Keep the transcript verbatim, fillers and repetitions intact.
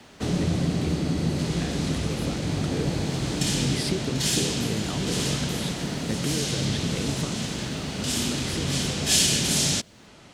En die zit hem veel meer in andere wachters. Het beeld daar misschien eenvoud. Maar ik zeg